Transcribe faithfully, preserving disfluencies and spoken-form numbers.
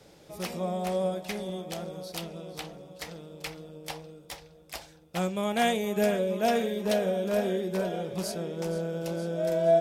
خاکی بر سرم امان ای دل ای دل ای دل حسین